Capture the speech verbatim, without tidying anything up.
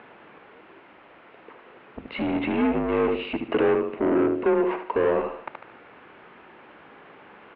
Деревня Хитропуповка.